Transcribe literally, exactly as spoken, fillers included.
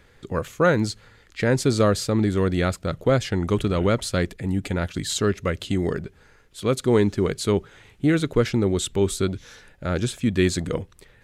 or friends, chances are somebody's already asked that question. Go to that website and you can actually search by keyword. So let's go into it. So here's a question that was posted uh, just a few days ago.